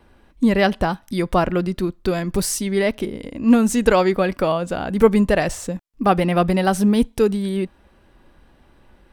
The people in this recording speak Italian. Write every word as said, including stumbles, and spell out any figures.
In realtà io parlo di tutto, è impossibile che non si trovi qualcosa di proprio interesse. Va bene, va bene, la smetto di...